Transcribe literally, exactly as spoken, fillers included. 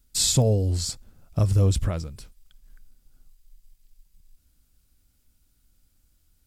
souls of those present.